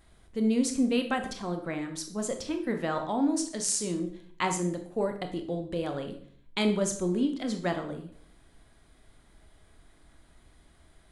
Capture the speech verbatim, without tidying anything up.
The news conveyed by the telegrams was at Tankerville almost as soon as in the court at the Old Bailey, and was believed as readily.